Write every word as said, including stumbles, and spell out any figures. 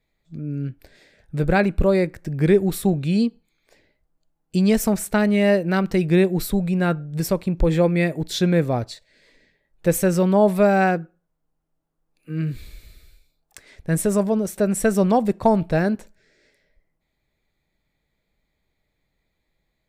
wybrali projekt gry usługi i nie są w stanie nam tej gry usługi na wysokim poziomie utrzymywać. Te sezonowe... Ten, sezon, ten sezonowy content